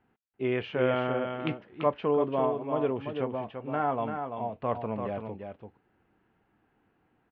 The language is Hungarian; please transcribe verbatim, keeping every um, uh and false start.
És, és uh, itt, itt kapcsolódva a Magyarósi Csaba, nálam, nálam a tartalomgyártók